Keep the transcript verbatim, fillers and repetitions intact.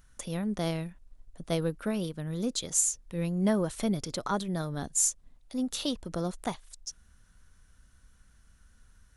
here and there, but they were grave and religious, bearing no affinity to other nomads, and incapable of theft.